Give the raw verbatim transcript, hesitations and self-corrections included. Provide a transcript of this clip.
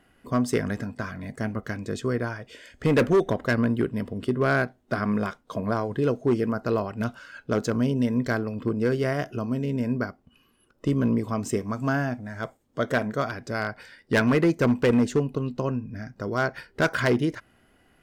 ความเสี่ยงอะไรต่างๆเนี่ยการประกันจะช่วยได้เพียงแต่ผู้ประกอบการมันหยุดเนี่ยผมคิดว่าตามหลักของเราที่เราคุยกันมาตลอดเนาะเราจะไม่เน้นการลงทุนเยอะแยะเราไม่ได้เน้นแบบที่มันมีความเสี่ยงมากๆนะครับประกันก็อาจจะยังไม่ได้จำเป็นในช่วงต้นๆนะแต่ว่าถ้าใครที่